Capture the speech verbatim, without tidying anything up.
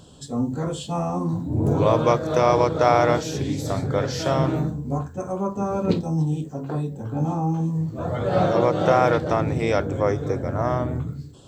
संकर्षण मूला भक्त अवतार श्री संकर्षण भक्त अवतार तन्हि अद्वैत गणान अवतार तन्हि अद्वैत गणान